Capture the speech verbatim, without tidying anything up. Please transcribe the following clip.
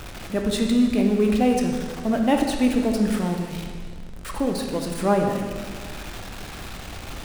The opportunity came a week later, on that never-to-be-forgotten Friday. Of course, it was a Friday.